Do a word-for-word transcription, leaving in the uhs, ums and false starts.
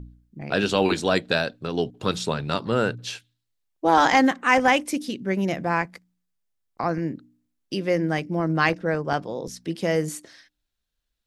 Right. I just always like that, that little punchline, not much. Well, and I like to keep bringing it back on even like more micro levels, because